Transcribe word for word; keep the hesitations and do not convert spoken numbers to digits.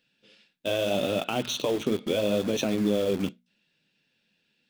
uh, aangeschoven uh, bij zijn uh,